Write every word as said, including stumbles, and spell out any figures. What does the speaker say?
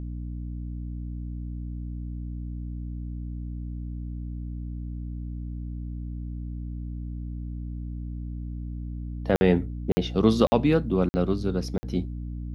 تمام ماشي. رز ابيض ولا رز بسمتي؟